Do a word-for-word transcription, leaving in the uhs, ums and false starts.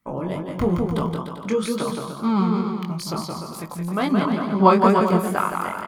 Ole, punto, giusto? Mm, non so, secondo me no. Voi cosa pensate?